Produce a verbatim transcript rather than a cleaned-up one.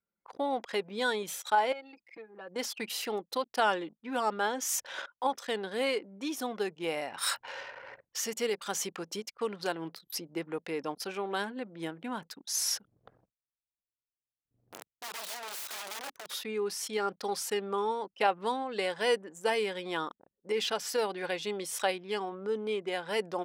Trump prévient Israël que la destruction totale du Hamas entraînerait dix ans de guerre. C'étaient les principaux titres que nous allons tout de suite développer dans ce journal. Bienvenue à tous. La région israélienne poursuit aussi intensément qu'avant les raids aériens. Des chasseurs du régime israélien ont mené des raids dans